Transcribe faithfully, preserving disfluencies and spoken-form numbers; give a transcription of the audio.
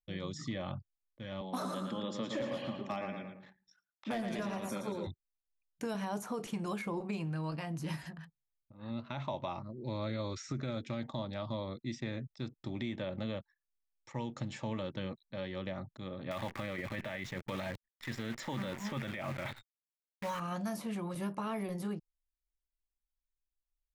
的游戏啊。对啊，我人多的时候去玩八人排那个那你就还凑，角色这种。对，还要凑挺多手柄的，我感觉。嗯，还好吧。我有四个 Joy-Con，然后一些就独立的那个 Pro Controller 的呃有两个，然后朋友也会带一些过来，其实凑得凑得了的。哇，那确实，我觉得八人就